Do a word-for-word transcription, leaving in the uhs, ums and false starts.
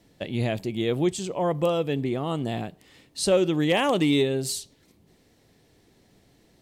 that you have to give, which is are above and beyond that. So the reality is,